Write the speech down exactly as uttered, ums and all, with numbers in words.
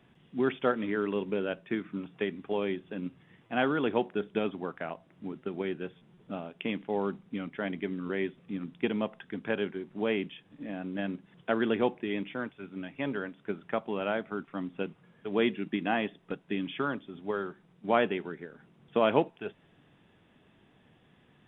we're starting to hear a little bit of that too from the state employees, and, and I really hope this does work out with the way this uh, came forward, you know, trying to give them a raise, you know, get them up to competitive wage. And then I really hope the insurance isn't a hindrance, because a couple that I've heard from said the wage would be nice, but the insurance is where why they were here. So I hope this